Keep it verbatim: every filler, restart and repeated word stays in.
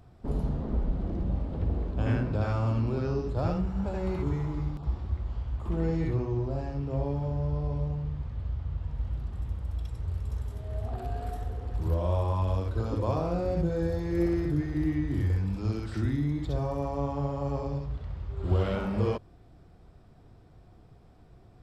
And down will come baby, cradle and all. Rock-a-bye baby in the treetop. When the